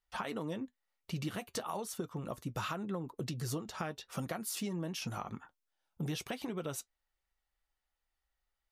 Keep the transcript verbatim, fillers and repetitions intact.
Entscheidungen, die direkte Auswirkungen auf die Behandlung und die Gesundheit von ganz vielen Menschen haben. Und wir sprechen über das